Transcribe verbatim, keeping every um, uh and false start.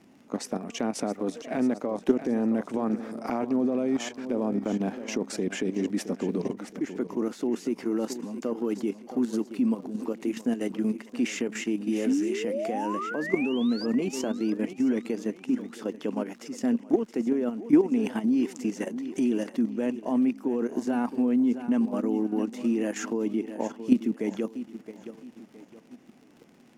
aztán a császárhoz. Ennek a történetnek van árnyoldala is, de van benne sok szépség és biztató dolog. Püspök úr a szószékről azt mondta, hogy húzzuk ki magunkat, és ne legyünk kisebbségi érzésekkel. Azt gondolom, ez a négyszáz éves gyülekezet kihúzhatja magát, hiszen volt egy olyan jó néhány évtized életükben, amikor Záhony nem arról volt híres, hogy a hitüket gyakorlatilag